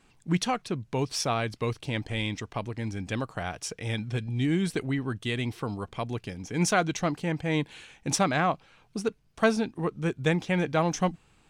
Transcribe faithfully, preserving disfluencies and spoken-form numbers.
We talked to both sides, both campaigns, Republicans and Democrats, and the news that we were getting from Republicans inside the Trump campaign and some out was that President, the then candidate Donald Trump,